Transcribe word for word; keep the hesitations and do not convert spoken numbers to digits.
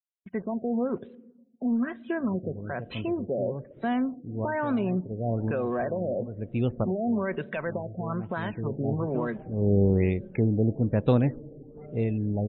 If it's Uncle Hoops. Unless your mic is pressed too big, then by all means, go right ahead. Learn more at discover dot com slash Hopium Rewards. Que un punto atones. El